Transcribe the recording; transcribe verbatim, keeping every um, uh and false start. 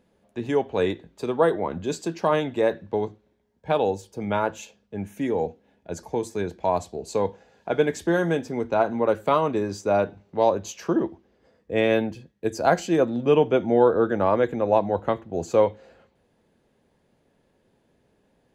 the heel plate to the right one, just to try and get both pedals to match and feel as closely as possible. So I've been experimenting with that, and what I found is that, well, it's true. And it's actually a little bit more ergonomic and a lot more comfortable. So